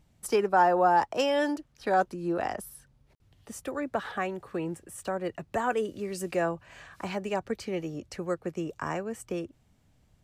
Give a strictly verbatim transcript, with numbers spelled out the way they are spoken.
state of Iowa, and throughout the U S. The story behind Queens started about eight years ago. I had the opportunity to work with the Iowa State